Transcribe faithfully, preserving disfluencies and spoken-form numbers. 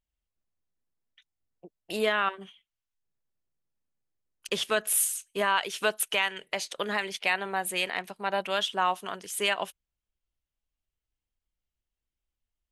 Ja, ich würde es, ja, ich würde es gern, echt unheimlich gerne mal sehen, einfach mal da durchlaufen und ich sehe oft